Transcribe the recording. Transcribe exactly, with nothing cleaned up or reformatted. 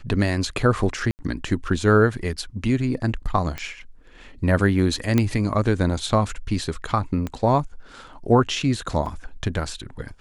demands careful treatment to preserve its beauty and polish. Never use anything other than a soft piece of cotton cloth or cheesecloth to dust it with.